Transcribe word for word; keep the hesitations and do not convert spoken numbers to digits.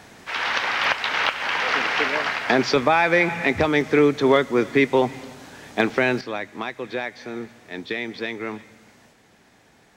And surviving and coming through to work with people and friends like Michael Jackson and James Ingram